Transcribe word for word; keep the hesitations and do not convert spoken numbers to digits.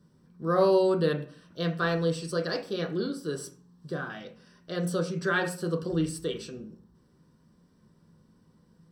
road, and, and finally she's like, I can't lose this guy. And so she drives to the police station.